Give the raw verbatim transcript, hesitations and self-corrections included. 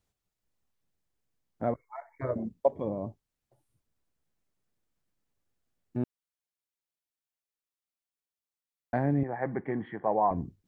أنا معاك من فترة. يعني بحب كنشي طبعا.